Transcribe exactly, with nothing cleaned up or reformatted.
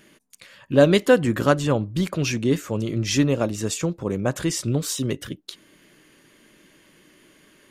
La méthode du gradient biconjugué fournit une généralisation pour les matrices non symétriques.